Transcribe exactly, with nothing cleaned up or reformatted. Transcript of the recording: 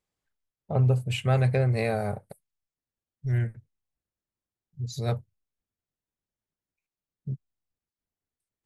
انضف مش معنى كده ان هي. مم. بالظبط.